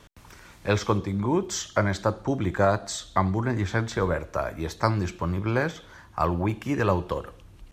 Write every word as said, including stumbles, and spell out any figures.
Els continguts han estat publicats amb una llicència oberta i estan disponibles al wiki de l'autor.